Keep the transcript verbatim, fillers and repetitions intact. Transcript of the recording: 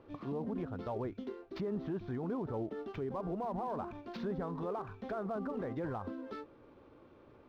呵护的很到位，坚持使用六周，嘴巴不冒泡了，吃香喝辣，干饭更得劲儿了。